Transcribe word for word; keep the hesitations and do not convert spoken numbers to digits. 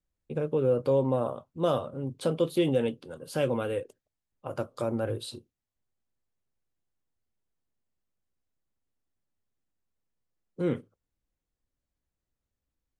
異界行動だと、まあ、まあ、うんちゃんと強いんじゃないっていうので、最後までアタッカーになれるし。うん。